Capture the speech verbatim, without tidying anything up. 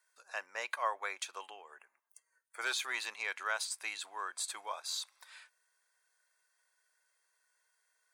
and make our way to the Lord. For this reason he addressed these words to us.